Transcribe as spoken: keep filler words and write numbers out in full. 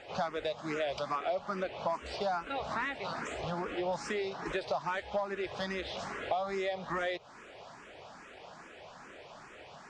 cover that we have. If I open the box here, oh, fabulous. You, you will see just a high quality finish, O E M grade.